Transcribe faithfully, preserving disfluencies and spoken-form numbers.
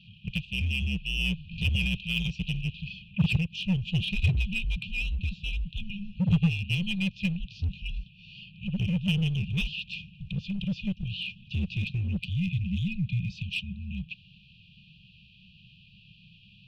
Ich habe schon verschiedene Dinge klar gesagt, aber Leben nicht zu nutzen. Wenn man noch nicht, das interessiert mich. Die Technologie in Wien, die ist ja schon nett.